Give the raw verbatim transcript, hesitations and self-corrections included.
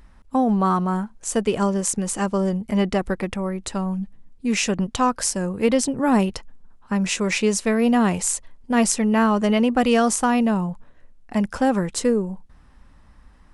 "Oh, Mamma," said the eldest Miss Evelyn in a deprecatory tone, "you shouldn't talk so. It isn't right. I'm sure she is very nice, nicer now than anybody else I know, and clever too."